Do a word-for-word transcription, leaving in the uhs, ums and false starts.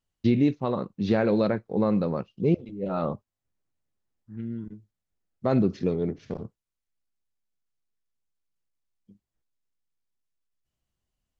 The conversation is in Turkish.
Jeli falan, jel olarak olan da var. Neydi ya? Hmm. Ben de hatırlamıyorum şu an.